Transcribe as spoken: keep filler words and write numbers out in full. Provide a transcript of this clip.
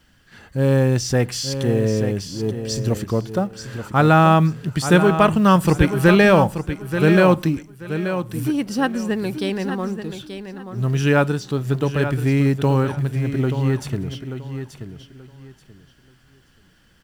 σεξ και συντροφικότητα. Αλλά πιστεύω υπάρχουν άνθρωποι. Δεν λέω ότι. Γιατί του άντρες δεν είναι οκ να είναι μόνοι τους. Νομίζω οι άντρες δεν το είπα επειδή το έχουμε την επιλογή έτσι κι αλλιώς.